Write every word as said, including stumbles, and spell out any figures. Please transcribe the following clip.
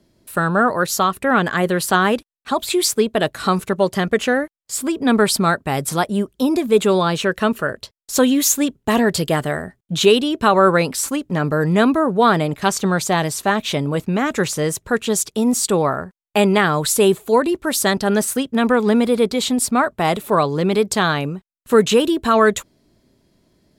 Firmer or softer on either side helps you sleep at a comfortable temperature. Sleep Number smart beds let you individualize your comfort, so you sleep better together. J D Power ranks Sleep Number number one in customer satisfaction with mattresses purchased in-store. And now save forty percent on the Sleep Number limited edition smart bed for a limited time. For J D Power